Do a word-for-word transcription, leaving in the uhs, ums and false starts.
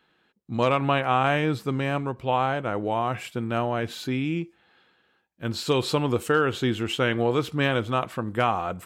Mud on my eyes, the man replied. I washed, and now I see. And so some of the Pharisees are saying, well, this man is not from God,